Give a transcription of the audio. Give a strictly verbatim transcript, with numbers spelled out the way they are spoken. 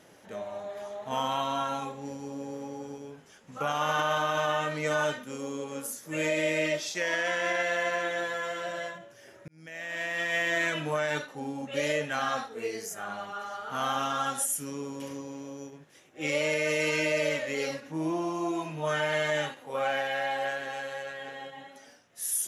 Dahu bam yadus frische memwe kubena presa asu edem pumwe kwe